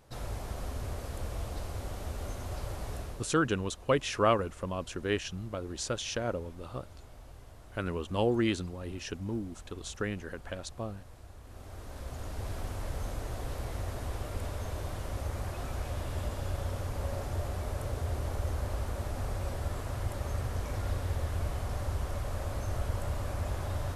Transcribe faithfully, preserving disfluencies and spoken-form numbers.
The surgeon was quite shrouded from observation by the recessed shadow of the hut, and there was no reason why he should move till the stranger had passed by.